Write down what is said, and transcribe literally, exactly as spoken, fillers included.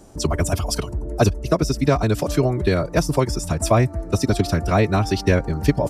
So mal ganz einfach ausgedrückt. Also, ich glaube, es ist wieder eine Fortführung der ersten Folge, es ist Teil zwei. Das zieht natürlich Teil drei nach sich, der im Februar